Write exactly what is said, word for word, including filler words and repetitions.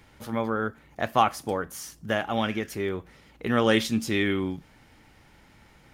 from over at Fox Sports that I want to get to in relation to